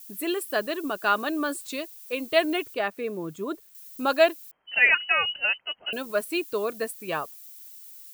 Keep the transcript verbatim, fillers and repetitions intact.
ضِلعہٕ صدر مقامن منٛز چھِ انٹرنٮ۪ٹ کیفے موٗجوٗد، مگر وسیع طور دٔستیاب۔